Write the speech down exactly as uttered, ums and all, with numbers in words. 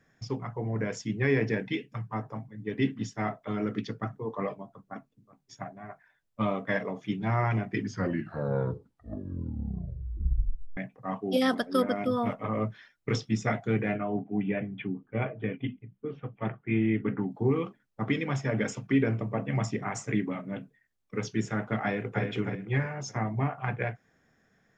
langsung akomodasinya ya jadi tempat tempat jadi bisa uh, lebih cepat tuh kalau mau tempat tempat di sana uh, kayak Lovina nanti bisa lihat naik perahu. Iya betul betul. Uh, uh, terus bisa ke Danau Buyan juga. Jadi itu seperti Bedugul, tapi ini masih agak sepi dan tempatnya masih asri banget. Terus bisa ke air terjunnya sama ada